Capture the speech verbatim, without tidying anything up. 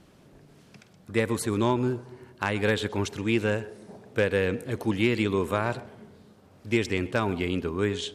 Deve o seu nome à igreja construída para acolher e louvar, desde então e ainda hoje,